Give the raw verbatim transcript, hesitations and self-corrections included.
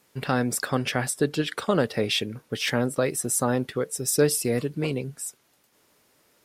Sometimes contrasted to connotation, which translates a sign to its associated meanings.